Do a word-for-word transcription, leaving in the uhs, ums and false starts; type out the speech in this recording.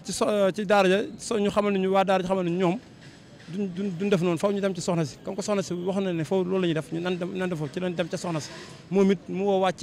ci so ci daara ja so ñu xamal ñu waa daara ja xamal ne ñoom duñ duñ def noonu faw ñu dem ci soxna si comme que soxna si wax na ne foofu loolu la ñuy def ñu nan dem nan def foofu ci lañ dem ca soxna si moom it mu woo wàcc